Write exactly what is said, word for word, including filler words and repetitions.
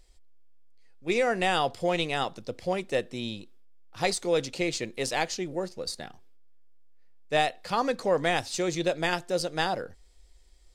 We are now pointing out that the point that the high school education is actually worthless now. That Common Core math shows you that math doesn't matter.